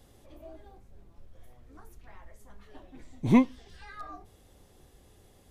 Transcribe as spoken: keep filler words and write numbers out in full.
Muskrat or something.